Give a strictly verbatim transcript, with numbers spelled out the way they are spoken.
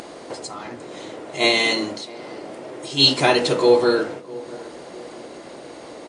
at the time, and he kind of took over